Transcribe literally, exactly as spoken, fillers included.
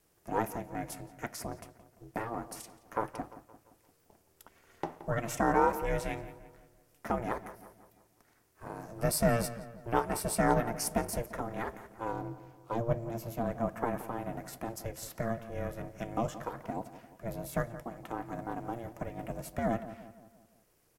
that I think makes an excellent, balanced cocktail. We're going to start off using cognac. Uh, this is not necessarily an expensive cognac. Um, I wouldn't necessarily go try to find an expensive spirit to use in, in most cocktails, because at a certain point in time, with the amount of money you're putting into the spirit,